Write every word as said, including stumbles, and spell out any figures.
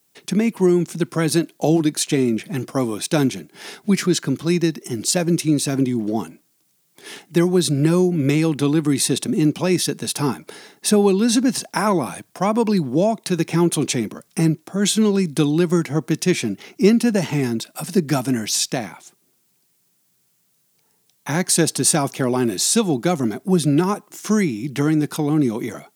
to make room for the present Old Exchange and Provost Dungeon, which was completed in seventeen seventy-one. There was no mail delivery system in place at this time, so Elizabeth's ally probably walked to the council chamber and personally delivered her petition into the hands of the governor's staff. Access to South Carolina's civil government was not free during the colonial era.